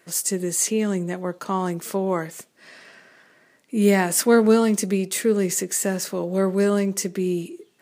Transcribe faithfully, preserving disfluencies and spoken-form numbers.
to this healing that we're calling forth. Yes, we're willing to be truly successful. We're willing to be